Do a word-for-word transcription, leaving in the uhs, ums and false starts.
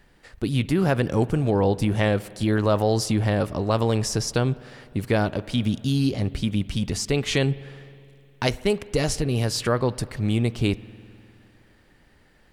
But you do have an open world, you have gear levels, you have a leveling system, you've got a PvE and PvP distinction. I think Destiny has struggled to communicate